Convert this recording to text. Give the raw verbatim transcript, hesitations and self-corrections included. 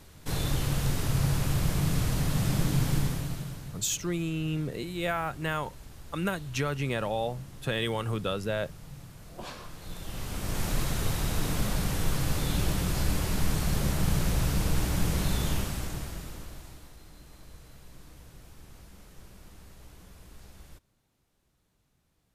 On stream, yeah. Now, I'm not judging at all to anyone who does that.